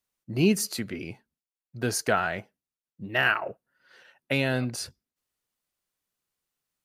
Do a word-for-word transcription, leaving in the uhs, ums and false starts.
needs to be this guy now. And